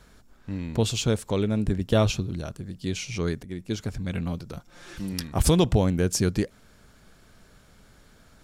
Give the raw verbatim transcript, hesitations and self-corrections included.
Mm. Πόσο σου ευκολύνανε τη δικιά σου δουλειά, τη δική σου ζωή, τη δική σου καθημερινότητα. Mm. Αυτό είναι το point, έτσι, ότι